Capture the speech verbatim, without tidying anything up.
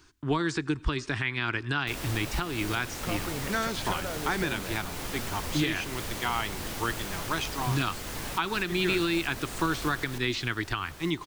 where's a good place to hang out at night? And they tell you that's you know, no, that's fine. I meant if you had a big conversation yeah. with the guy and breaking down restaurants. No, I went immediately at the first recommendation every time. And you